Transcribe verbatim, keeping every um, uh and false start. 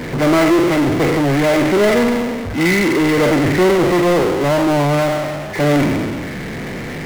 tamaño están estas comodidades adicionales y eh, la petición nosotros la vamos a canalizar.